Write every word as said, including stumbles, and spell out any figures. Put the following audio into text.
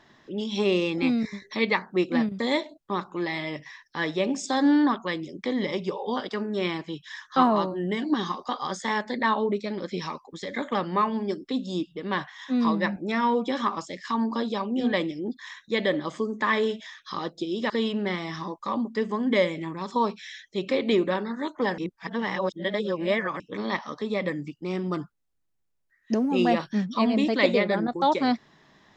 như hè nè, Ừm, hay đặc biệt là ừm. Tết hoặc là, ờ, Giáng sinh, hoặc là những cái lễ giỗ ở trong nhà thì họ Ờ. nếu mà họ có ở xa tới đâu đi chăng nữa thì họ cũng sẽ rất là mong những cái dịp để mà họ gặp Ừm. nhau, chứ họ sẽ không có giống như Ừm. là những gia đình ở phương Tây, họ chỉ gặp khi mà họ có một cái vấn đề nào đó thôi. Thì cái điều đó nó rất là đến đây giờ nghe rõ đó là ở cái gia đình Việt Nam mình. Đúng hông Thì, bạn? ờ, Ừm, em hông em biết thấy là cái gia điều đó đình nó của tốt chị ha.